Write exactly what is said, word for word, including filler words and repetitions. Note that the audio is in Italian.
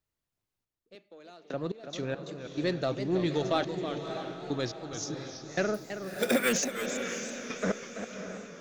E poi l'altra modulazione è diventato un unico fascio come